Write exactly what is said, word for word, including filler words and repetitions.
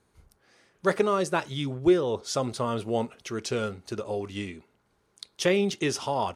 Recognize that you will sometimes want to return to the old you. Change is hard.